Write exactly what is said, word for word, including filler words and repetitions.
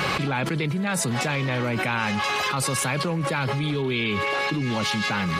อีกหลายประเด็นที่น่าสนใจในรายการข่าวสดสายตรงจาก วี โอ เอ กรุงวอชิงตัน